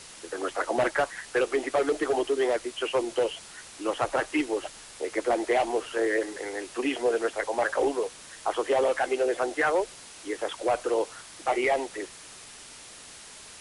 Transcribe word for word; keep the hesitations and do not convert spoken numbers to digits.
de nuestra comarca, pero principalmente, como tú bien has dicho, son dos los atractivos eh, que planteamos eh, en, en el turismo de nuestra comarca. Uno, asociado al Camino de Santiago, y esas cuatro variantes